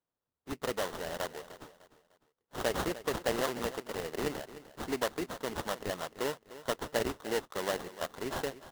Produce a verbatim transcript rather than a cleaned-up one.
и продолжая работать. Сосед постоял некоторое время, с любопытством смотря на то, как старик ловко лазит по крыше,